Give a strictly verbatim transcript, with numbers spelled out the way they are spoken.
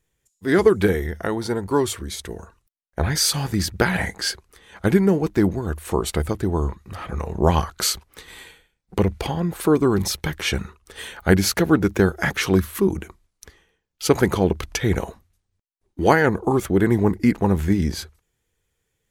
The other day, I was in a grocery store, and I saw these bags. I didn't know what they were at first. I thought they were, I don't know, rocks. But upon further inspection, I discovered that they're actually food, something called a potato. Why on earth would anyone eat one of these?